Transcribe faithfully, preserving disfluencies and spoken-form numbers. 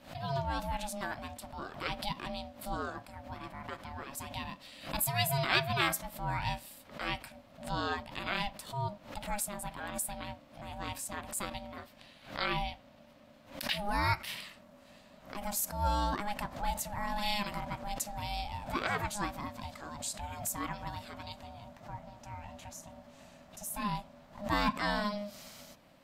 People in the world who are just not meant to vlog. I get, I mean, vlog or whatever about their lives. I get it. It's the reason I've been asked before if I could vlog, and I told the person, I was like, honestly, my, my life's not exciting enough. I, I work, I go to school, I wake up way too early, and I go to bed way too late. The average life of a college student, so I don't really have anything important or interesting to say. But, um,